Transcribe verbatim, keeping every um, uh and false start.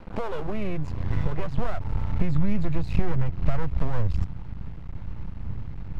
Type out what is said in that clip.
full of weeds. Well, guess what? These weeds are just here to make better forests.